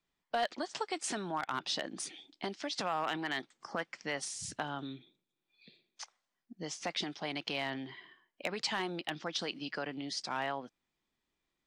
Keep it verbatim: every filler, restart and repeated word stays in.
But let's look at some more options. And first of all, I'm going to click this, um, this section plane again. Every time, unfortunately, you go to New Style,